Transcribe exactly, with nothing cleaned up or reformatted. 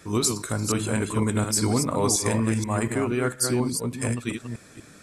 Frist kann durch eine Kombination aus Henry-Michael-Reaktion und Henry